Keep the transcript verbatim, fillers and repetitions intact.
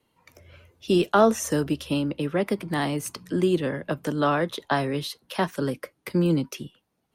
He also became a recognised leader of the large Irish Catholic community.